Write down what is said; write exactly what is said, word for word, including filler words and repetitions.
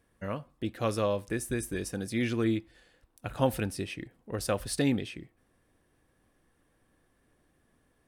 you know, because of this, this, this. And it's usually a confidence issue or a self-esteem issue.